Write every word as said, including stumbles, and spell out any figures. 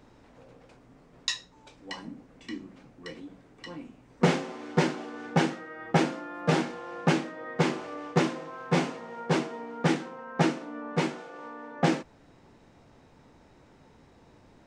One, two, ready, play.